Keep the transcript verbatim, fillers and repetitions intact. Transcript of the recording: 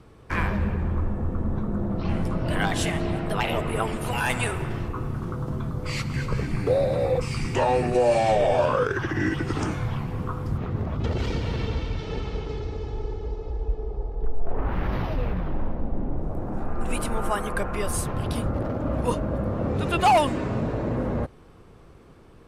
Короче, давай убьем Ваню. Давай. Видимо, Ваня капец, прикинь. О, да-да-да он!